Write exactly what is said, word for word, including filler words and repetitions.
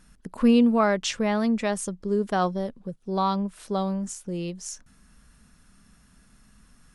The queen wore a trailing dress of blue velvet with long flowing sleeves.